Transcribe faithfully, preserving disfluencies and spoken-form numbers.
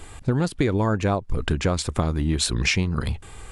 There must be a large output to justify the use of machinery.